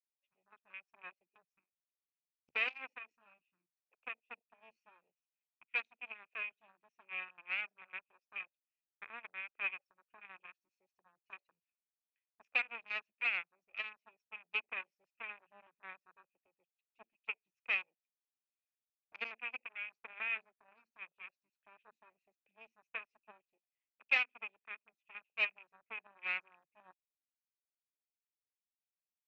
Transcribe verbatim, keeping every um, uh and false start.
Their associations, Texas police service, effectively referring to this around the world and local state, for all the byproducts of the criminal justice system in Britain. As Canada's no surprise, as the A N C spent decades destroying the human rights of Africa to protect its code. The Democratic announced the rise of the Ministry of Justice, Social Services, Police and State Security, account for the department's joint failures in federal arrival and reform.